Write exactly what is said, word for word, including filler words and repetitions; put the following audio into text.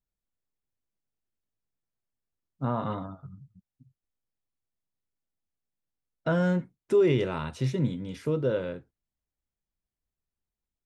嗯嗯嗯，对啦，其实你你说的